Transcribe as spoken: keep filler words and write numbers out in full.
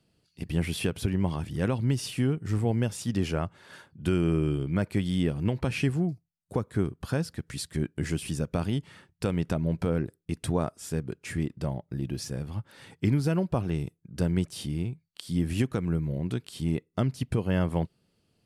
Eh bien, je suis absolument ravi. Alors, messieurs, je vous remercie déjà de m'accueillir, non pas chez vous, quoique presque, puisque je suis à Paris, Tom est à Montpellier et toi, Seb, tu es dans les Deux-Sèvres. Et nous allons parler d'un métier qui est vieux comme le monde, qui est un petit peu réinventé